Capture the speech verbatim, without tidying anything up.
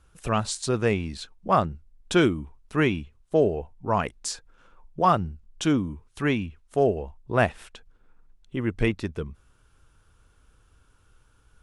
thrusts are these. One, two, three, four, right. One, two, three, four, left. He repeated them.